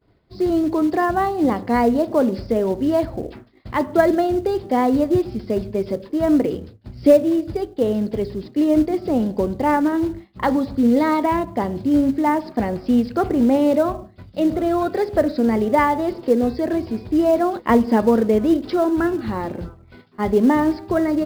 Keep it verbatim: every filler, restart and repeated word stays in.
Se encontraba en la calle Coliseo Viejo, actualmente calle dieciséis de septiembre. Se dice que entre sus clientes se encontraban Agustín Lara, Cantinflas, Francisco primero, entre otras personalidades que no se resistieron al sabor de dicho manjar. Además, con la